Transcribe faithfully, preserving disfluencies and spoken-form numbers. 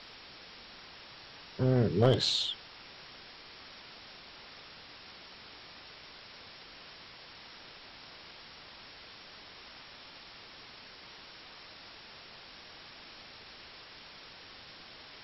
Mm, nice.